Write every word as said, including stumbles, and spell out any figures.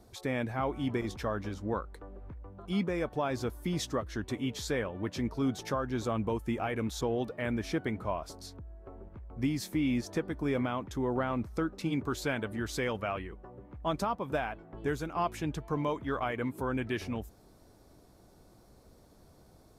Understand how eBay's charges work. eBay applies a fee structure to each sale, which includes charges on both the item sold and the shipping costs. These fees typically amount to around thirteen percent of your sale value. On top of that, there's an option to promote your item for an additional